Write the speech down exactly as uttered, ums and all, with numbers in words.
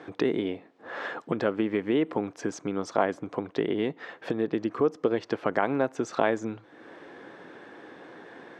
punkt de. Unter w w w punkt cis Reisen punkt de findet ihr die Kurzberichte vergangener C I S-Reisen,